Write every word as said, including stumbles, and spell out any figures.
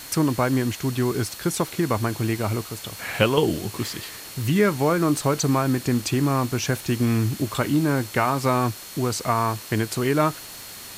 Und bei mir im Studio ist Christoph Kehlbach, mein Kollege. Hallo Christoph. Hallo, grüß dich. Wir wollen uns heute mal mit dem Thema beschäftigen: Ukraine, Gaza, U S A, Venezuela.